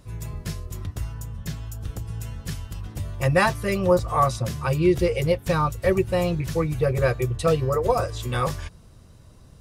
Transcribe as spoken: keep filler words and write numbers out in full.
And that thing was awesome. I used it and it found everything before you dug it up. It would tell you what it was, you know.